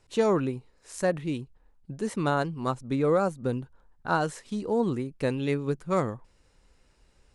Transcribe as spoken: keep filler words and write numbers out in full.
"Surely," said he, "this man must be your husband, as he only can live with her."